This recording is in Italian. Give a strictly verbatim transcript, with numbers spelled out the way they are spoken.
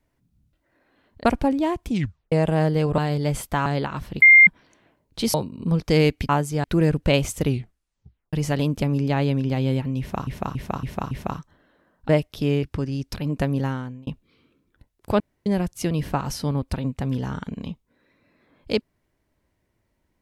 Sparpagliati per l'Europa e l'Est e l'Africa ci sono molte piccole pitture rupestri risalenti a migliaia e migliaia di anni fa, fa, fa, fa, fa, vecchie tipo di trentamila anni. Quante generazioni fa sono trentamila anni?